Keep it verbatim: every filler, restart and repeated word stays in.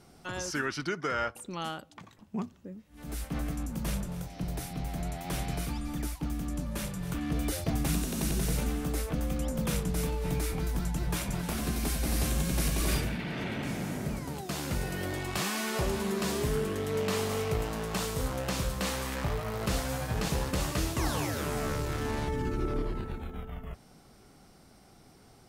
See what you did there. Smart. What?